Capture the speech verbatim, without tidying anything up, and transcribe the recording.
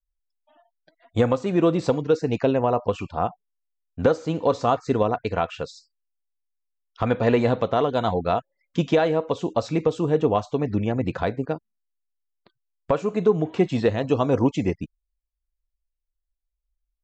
यह मसीह विरोधी समुद्र से निकलने वाला पशु था, दस सींग और सात सिर वाला एक राक्षस। हमें पहले यह पता लगाना होगा कि क्या यह पशु असली पशु है जो वास्तव में दुनिया में दिखाई देगा। पशु की दो मुख्य चीजें हैं जो हमें रुचि देती।